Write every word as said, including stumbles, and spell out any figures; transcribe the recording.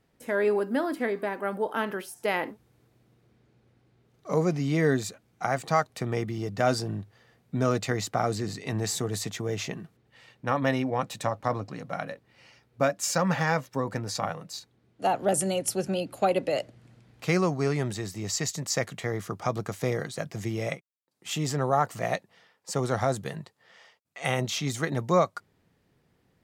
with military background will understand. Over the years, I've talked to maybe a dozen military spouses in this sort of situation. Not many want to talk publicly about it, but some have broken the silence. That resonates with me quite a bit. Kayla Williams is the Assistant Secretary for Public Affairs at the V A. She's an Iraq vet, so is her husband, and she's written a book